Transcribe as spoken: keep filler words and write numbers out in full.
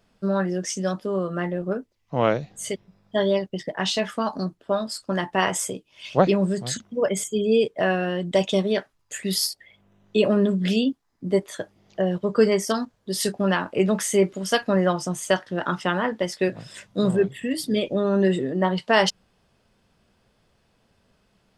les Occidentaux malheureux, Ouais. c'est matériel parce qu'à chaque fois, on pense qu'on n'a pas assez Ouais, et on veut ouais. toujours essayer, heu, d'acquérir plus et on oublie d'être, heu, reconnaissant de ce qu'on a et donc c'est pour ça qu'on est dans un cercle infernal parce qu'on Ouais, veut ouais. plus mais on ne n'arrive pas à ach